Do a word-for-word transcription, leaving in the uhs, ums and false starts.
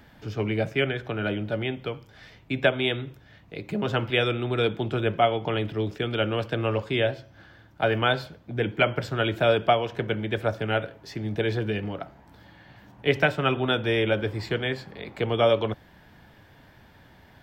sus obligaciones con el ayuntamiento y también eh, que hemos ampliado el número de puntos de pago con la introducción de las nuevas tecnologías, además del plan personalizado de pagos que permite fraccionar sin intereses de demora. Estas son algunas de las decisiones eh, que hemos dado a conocer.